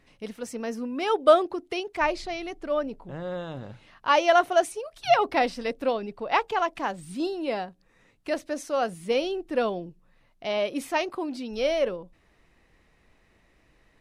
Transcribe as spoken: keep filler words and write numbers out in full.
Ele falou assim, mas o meu banco tem caixa eletrônico. Ah. Aí ela falou assim, o que é o caixa eletrônico? É aquela casinha que as pessoas entram é, e saem com dinheiro?